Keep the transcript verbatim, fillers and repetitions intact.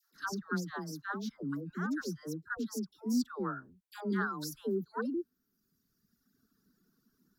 customer satisfaction with mattresses purchased in-store. And now, save forty